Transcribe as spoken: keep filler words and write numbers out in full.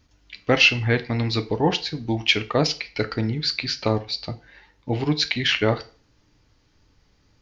Першим гетьманом запорожців був черкаський та канівський староста Овруцький шляхтич